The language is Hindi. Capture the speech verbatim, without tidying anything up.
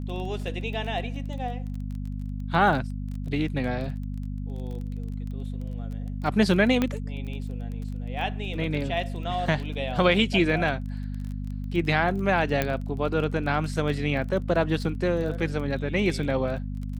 तो वो सजनी गाना अरिजीत ने गाया है? हाँ अरिजीत ने गाया है। ओके ओके तो सुनूंगा मैं। आपने सुना नहीं अभी तक? नहीं नहीं सुना नहीं सुना याद नहीं है। नहीं, नहीं, शायद सुना और भूल गया। वही चीज़ है ना कि ध्यान में आ जाएगा आपको, बहुत औरत नाम से समझ नहीं आता पर आप जो सुनते हो फिर समझ आता है नहीं ये सुना हुआ है।